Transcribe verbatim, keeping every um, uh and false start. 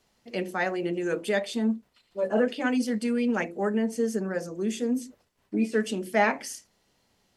and filing a new objection, what other counties are doing, like ordinances and resolutions, researching facts,